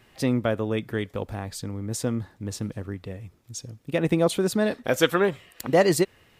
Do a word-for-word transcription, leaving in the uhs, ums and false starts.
by the late, great Bill Paxton. We miss him, miss him every day. So, you got anything else for this minute? That's it for me. That is it.